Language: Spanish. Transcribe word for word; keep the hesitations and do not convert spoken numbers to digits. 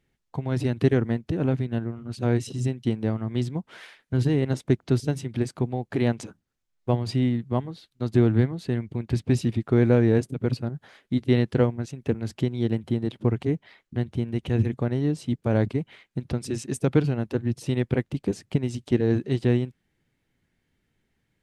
Como decía anteriormente, a la final uno no sabe si se entiende a uno mismo, no sé, en aspectos tan simples como crianza. Vamos y vamos, nos devolvemos en un punto específico de la vida de esta persona y tiene traumas internos que ni él entiende el por qué, no entiende qué hacer con ellos y para qué. Entonces, esta persona tal vez tiene prácticas que ni siquiera ella